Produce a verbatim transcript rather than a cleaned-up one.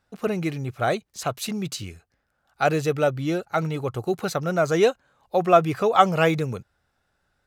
फोरोंगिरिनिफ्राय साबसिन मिथियो आरो जेब्ला बियो आंनि गथ'खौ फोसाबनो नाजायो, अब्ला बिखौ आं रायदोंमोन।